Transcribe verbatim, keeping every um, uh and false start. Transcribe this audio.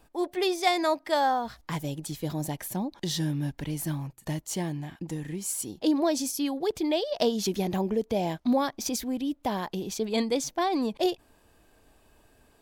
ou plus jeune encore. Avec différents accents, je me présente, Tatiana de Russie. Et moi, je suis Whitney et je viens d'Angleterre. Moi, je suis Rita et je viens d'Espagne. Et